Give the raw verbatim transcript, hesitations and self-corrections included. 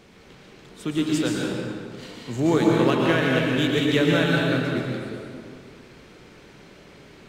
Судите сами. Войн в локальных и региональных конфликтах.